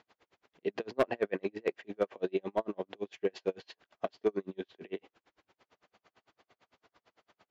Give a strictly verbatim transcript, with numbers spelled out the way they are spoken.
It does not have an exact figure for the amount of those dresses are still in use today.